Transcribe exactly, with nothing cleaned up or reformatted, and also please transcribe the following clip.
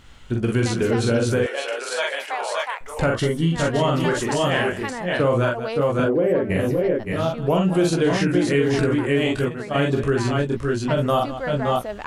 the visitors as they touching each one with his hand, so that so that way again, way again. Not one visitor should be able to be able to find the prison, the prison, and not and not